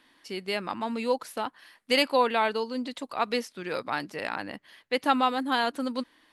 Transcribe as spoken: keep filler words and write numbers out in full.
şey diyemem ama yoksa direkt oralarda olunca çok abes duruyor bence yani. Ve tamamen hayatını bu